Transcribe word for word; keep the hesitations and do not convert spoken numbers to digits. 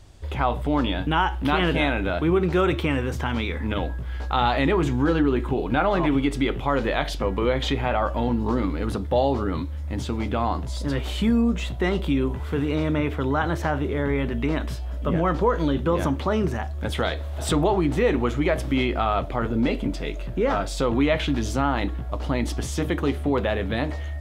California. Not, not Canada. Canada. We wouldn't go to Canada this time of year. No. Uh, and it was really, really cool. Not only oh. did we get to be a part of the expo, but we actually had our own room. It was a ballroom, and so we danced. And a huge thank you for the A M A for letting us have the area to dance. But yeah. more importantly, build yeah. some planes at. That's right. So what we did was we got to be uh, part of the make and take. Yeah. Uh, so we actually designed a plane specifically for that event.